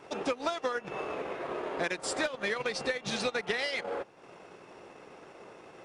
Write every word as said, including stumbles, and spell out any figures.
Delivered, and it's still in the early stages of the game.